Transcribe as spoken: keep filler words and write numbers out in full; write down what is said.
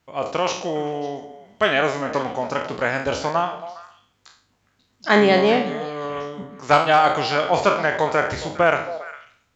A trošku úplne nerozumiem tomu kontraktu pre Hendersona. Ani ja nie. Za mňa akože ostatné kontrakty super.